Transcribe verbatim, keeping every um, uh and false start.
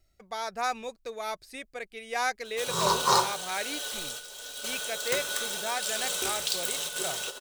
बाधा मुक्त वापसी प्रक्रियाक लेल बहुत आभारी छी। ई कतेक सुविधाजनक आ त्वरित छल।